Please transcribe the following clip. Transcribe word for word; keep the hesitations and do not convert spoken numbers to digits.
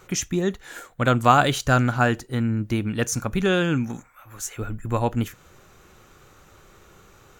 gespielt. Und dann war ich dann halt in dem letzten Kapitel, wo es überhaupt nicht